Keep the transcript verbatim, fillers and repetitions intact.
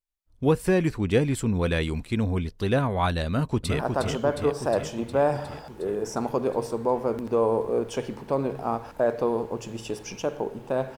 والثالث جالس ولا يمكنه الاطلاع على ما كتب. A także B plus C, czyli B samochody osobowe do trzy i pół tony, a E to oczywiście z przyczepą i T